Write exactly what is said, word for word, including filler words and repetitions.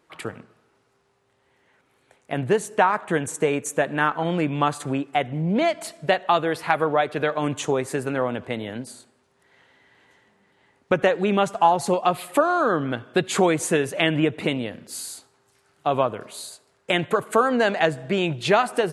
doctrine. And this doctrine states that not only must we admit that others have a right to their own choices and their own opinions, but that we must also affirm the choices and the opinions of others and affirm them as being just as